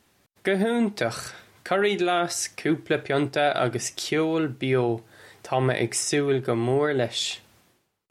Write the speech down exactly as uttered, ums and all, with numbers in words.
Gohúntaach, cuirí leas cúpla pionta agus ceol bio tá mé ag súil go mór leis.